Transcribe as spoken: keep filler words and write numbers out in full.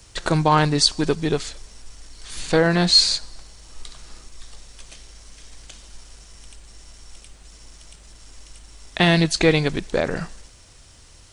to combine this with a bit of fairness. And it's getting a bit better.